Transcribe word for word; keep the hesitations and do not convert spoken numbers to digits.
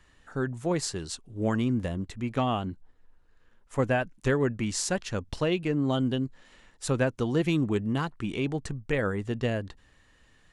heard voices warning them to be gone, for that there would be such a plague in London, so that the living would not be able to bury the dead.